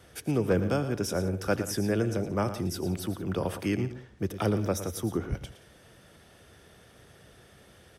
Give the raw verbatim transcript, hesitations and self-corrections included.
fünften November wird es einen traditionellen Sankt Martins-Umzug im Dorf geben, mit allem, was dazugehört.